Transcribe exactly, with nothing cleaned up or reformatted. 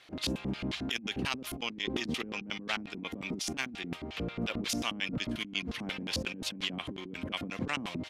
in the California-Israel Memorandum of Understanding that was signed between Prime Minister Netanyahu and Governor Brown.